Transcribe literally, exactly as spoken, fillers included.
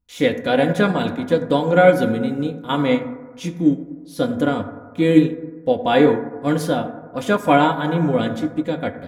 शेतकाऱ्यांच्या मालकीच्या दोंगराळ जमनींनी आंबे, चिकू, संत्रां, केळीं, पोपायो, अणसां अशा फळां आनी मुळांचीं पिकां काडटात.